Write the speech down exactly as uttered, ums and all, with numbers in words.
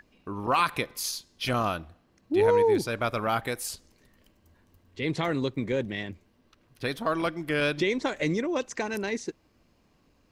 Rockets. John, do you Woo! have anything to say about the Rockets? James Harden looking good, man. James Harden looking good. James Harden, and you know what's kind of nice?